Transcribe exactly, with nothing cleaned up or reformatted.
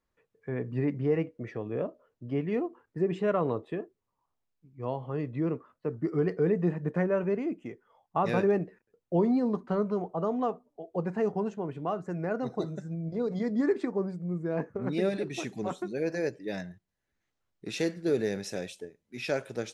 e, bir, bir yere gitmiş oluyor. Geliyor bize bir şeyler anlatıyor. Ya hani diyorum mesela bir öyle öyle de- detaylar veriyor ki. Abi hani Evet. ben on yıllık tanıdığım adamla o, o detayı konuşmamışım abi. Sen nereden konuştun? Niye, niye, niye öyle bir şey konuştunuz yani? Niye öyle bir Çok şey saçma. konuştunuz? Evet evet yani. E şeyde de öyle ya mesela işte. İş arkadaşları